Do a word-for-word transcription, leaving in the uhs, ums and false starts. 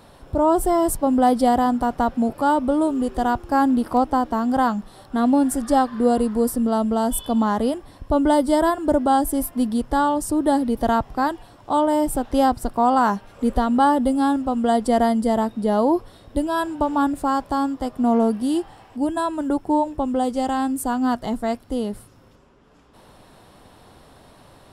Proses pembelajaran tatap muka belum diterapkan di Kota Tangerang, namun sejak dua ribu sembilan belas kemarin, pembelajaran berbasis digital sudah diterapkan oleh setiap sekolah, ditambah dengan pembelajaran jarak jauh dengan pemanfaatan teknologi guna mendukung pembelajaran sangat efektif.